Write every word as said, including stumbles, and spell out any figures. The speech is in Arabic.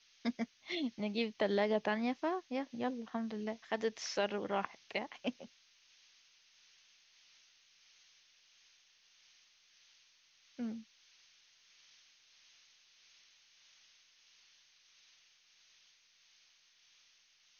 نجيب تلاجة تانية ف يلا يلا الحمد لله خدت الشر وراحت يعني. أمم.